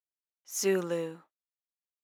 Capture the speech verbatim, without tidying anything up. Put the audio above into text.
Zulu.